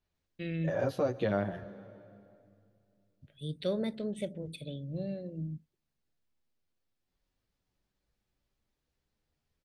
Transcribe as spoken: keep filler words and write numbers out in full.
हम्म। ऐसा क्या है? वही तो मैं तुमसे पूछ रही हूँ।